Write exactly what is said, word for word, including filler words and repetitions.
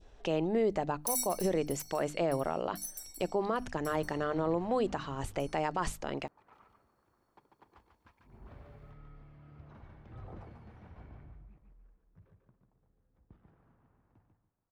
myytävä koko yritys pois eurolla, ja kun matkan aikana on ollut muita haasteita ja vastoinkäymisitä.